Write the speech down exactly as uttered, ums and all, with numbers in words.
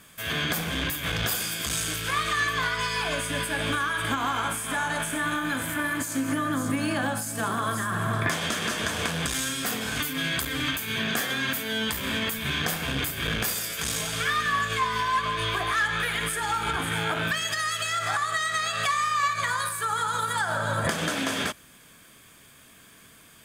She's gonna be a star now. I know what I've been told. A big like you woman ain't got no soul.